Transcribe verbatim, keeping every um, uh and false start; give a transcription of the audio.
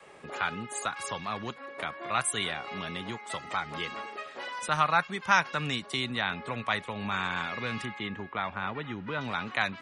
ขันสะสมอาวุธกับรัสเซียเหมือนในยุคสงครามเย็นสหรัฐวิพากษ์ตำหนิจีนอย่างตรงไปตรงมาเรื่องที่จีนถูกกล่าวหาว่าอยู่เบื้องหลังการ